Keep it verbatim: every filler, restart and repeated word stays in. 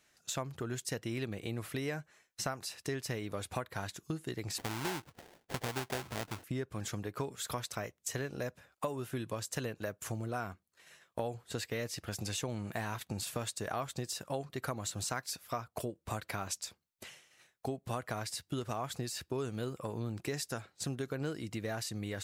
som du har lyst til at dele med endnu flere, samt deltage i vores podcast Udviklingsmiljø, så kan du gå på appen fire punktum d k skråstreg talentlab og udfylde vores talentlab-formular. Og så skal jeg til præsentationen af aftens første afsnit, og det kommer som sagt fra Gro Podcast. Gro Podcast byder på afsnit både med og uden gæster, som dykker ned i diverse mere